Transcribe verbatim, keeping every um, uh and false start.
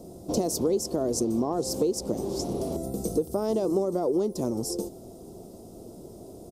test race cars and Mars spacecrafts. To find out more about wind tunnels,